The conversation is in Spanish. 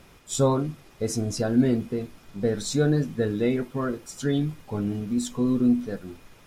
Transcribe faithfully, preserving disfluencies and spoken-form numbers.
Son, esencialmente, versiones del Airport Extreme con un disco duro interno.